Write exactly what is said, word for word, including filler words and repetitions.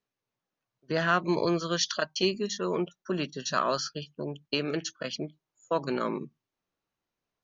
Wir haben unsere strategische und politische Ausrichtung dementsprechend vorgenommen.